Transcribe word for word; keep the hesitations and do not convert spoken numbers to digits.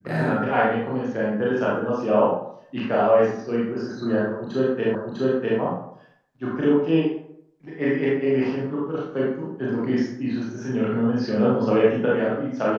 Ahí me comencé a interesar demasiado y cada vez estoy pues estudiando mucho del tema. Yo creo que el, el- el ejemplo perfecto es lo que hiz- hizo este señor que me mencionas, no sabía que italiano, y sabía